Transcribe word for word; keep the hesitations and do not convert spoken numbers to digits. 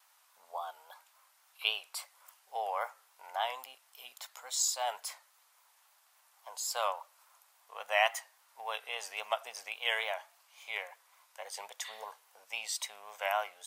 one eight, or ninety-eight percent. And so, that what is the, is the area here that is in between these two values.